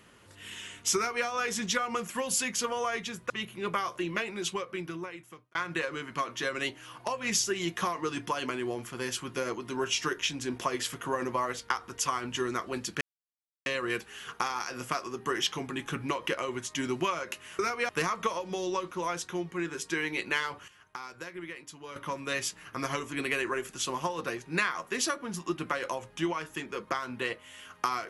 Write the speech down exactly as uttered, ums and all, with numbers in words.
So there we are, ladies and gentlemen, Thrill Seekers of all ages, speaking about the maintenance work being delayed for Bandit at Movie Park Germany. Obviously, you can't really blame anyone for this with the with the restrictions in place for coronavirus at the time during that winter period, uh, and the fact that the British company could not get over to do the work. So there we are. They have got a more localized company that's doing it now. Uh, they're going to be getting to work on this, and they're hopefully going to get it ready for the summer holidays. Now, this opens up the debate of, do I think that Bandit uh,